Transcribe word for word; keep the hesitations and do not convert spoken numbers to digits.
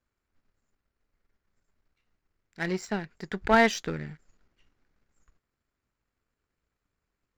алиса ты тупая что ли